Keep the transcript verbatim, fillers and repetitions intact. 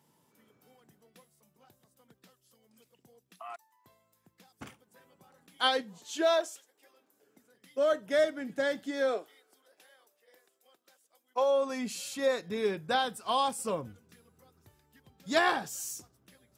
I just, Lord Gaben, thank you. Holy shit, dude. That's awesome. Yes.